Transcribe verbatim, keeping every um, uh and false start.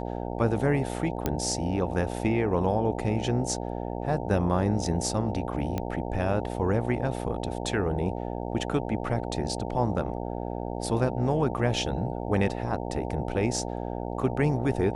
by the very frequency of their fear on all occasions, had their minds in some degree prepared for every effort of tyranny which could be practiced upon them, so that no aggression, when it had taken place, could bring with it